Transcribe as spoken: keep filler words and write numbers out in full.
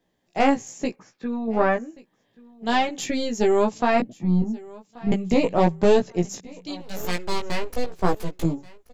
S six two one nine three zero five three and date of birth is fifteen December nineteen forty-two.